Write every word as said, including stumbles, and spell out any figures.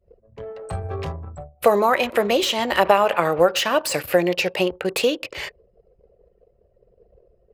For more information about our workshops or Furniture Paint Boutique,